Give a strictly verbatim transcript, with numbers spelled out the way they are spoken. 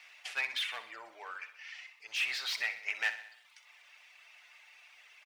things from your word. In Jesus' name, amen.